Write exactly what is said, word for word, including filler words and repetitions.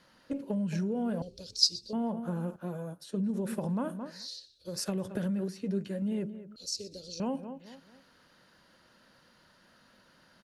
En jouant et en participant à, à ce nouveau format, euh, ça leur permet aussi de gagner assez d'argent